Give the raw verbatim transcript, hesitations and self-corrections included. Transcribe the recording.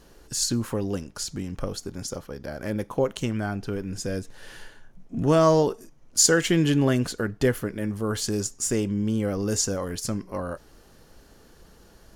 sue for links being posted and stuff like that. And the court came down to it and says, well, search engine links are different than versus, say, me or Alyssa or some or